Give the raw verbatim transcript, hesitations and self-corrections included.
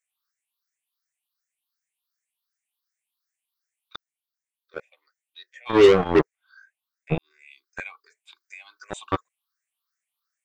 De hecho, eh, pero efectivamente nosotros